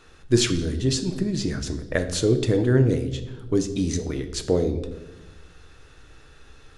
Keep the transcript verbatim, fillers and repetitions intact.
This religious enthusiasm, at so tender an age, was easily explained.